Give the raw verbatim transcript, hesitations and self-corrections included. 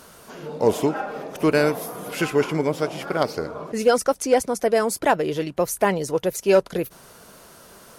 osób, które w przyszłości mogą stracić pracę. Związkowcy jasno stawiają sprawę, jeżeli powstanie z Łoczewskiej odkrywki.